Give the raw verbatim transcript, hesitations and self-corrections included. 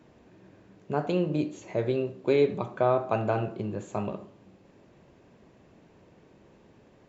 nothing beats having Kueh Bakar Pandan in the summer